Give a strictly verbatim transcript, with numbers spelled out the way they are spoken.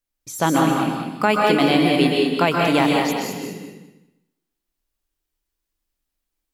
Sanoin, kaikki menee hyvin, kaikki järjestyy.